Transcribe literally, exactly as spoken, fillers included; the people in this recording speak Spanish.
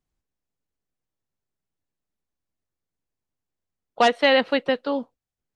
¿Cuál sede fuiste tú?